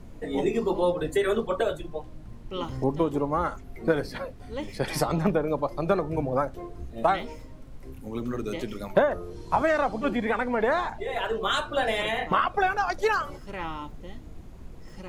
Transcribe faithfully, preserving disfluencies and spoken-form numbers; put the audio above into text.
எதுக்கு இப்ப கோவப்படு? சரி வந்து பொட்டை வச்சிருப்போம். பொட்டு வச்சிருமா? சரி சரி சந்தனம் தருங்கப்பா. சந்தன குங்குமம் தான் தாங்க. உங்களுக்கு முன்னாடி வச்சிட்டு இருக்கான். ஏய் அவன் யாரா பொட்டு வச்சிட்டு கணக்கு மாடியா? ஏய் அது மாப்பிளனே. மாப்பிள ஏன்டா வைக்கிறான்? கிராப்